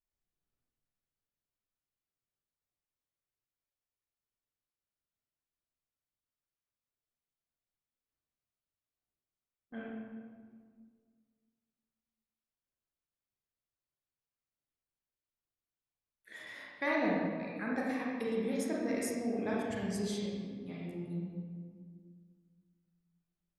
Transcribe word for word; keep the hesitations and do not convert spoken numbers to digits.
مم. فعلًا عندك حق، اللي بيحصل ده اسمه life transition يعني